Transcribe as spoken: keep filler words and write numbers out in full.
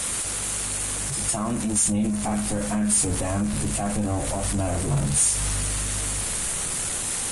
The town is named after Amsterdam, the capital of the Netherlands.